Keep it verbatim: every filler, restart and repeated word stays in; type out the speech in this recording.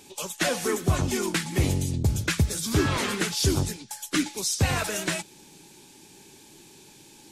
of everyone you meet. There's looting and shooting, people stabbing and